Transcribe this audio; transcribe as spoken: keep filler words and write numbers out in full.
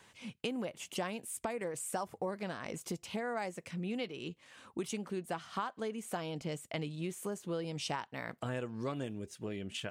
in which giant spiders self-organize to terrorize a community, which includes a hot lady scientist and a useless William Shatner. I had a run-in with William Shatner.